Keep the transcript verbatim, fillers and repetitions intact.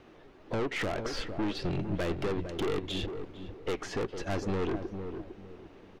All tracks written by David Gedge, except as noted.